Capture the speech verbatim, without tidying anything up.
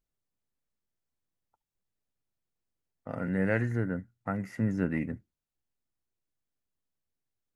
Aa, neler izledin? Hangisini izlediydin?